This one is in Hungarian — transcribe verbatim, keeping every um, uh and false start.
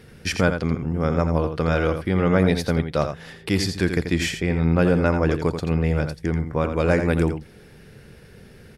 ismertem, nyilván nem hallottam erről a filmről, megnéztem itt a készítőket is, én nagyon nem vagyok otthon a német filmiparban, a legnagyobb